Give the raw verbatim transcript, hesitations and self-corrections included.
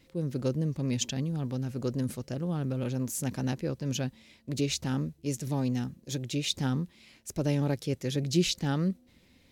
byłem w wygodnym pomieszczeniu albo na wygodnym fotelu, albo leżąc na kanapie o tym, że gdzieś tam jest wojna, że gdzieś tam spadają rakiety, że gdzieś tam